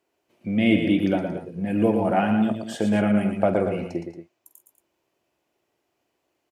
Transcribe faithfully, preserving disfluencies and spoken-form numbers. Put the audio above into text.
May Bigland nell'Uomo Ragno se n'erano impadroniti.